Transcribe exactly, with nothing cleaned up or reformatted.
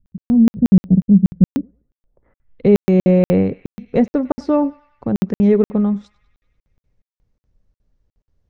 mucho de ser profesores. Eh, esto pasó cuando tenía yo creo que unos